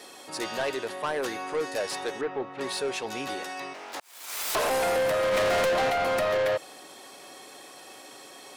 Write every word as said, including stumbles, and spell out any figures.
ignited a fiery protest that rippled through social media.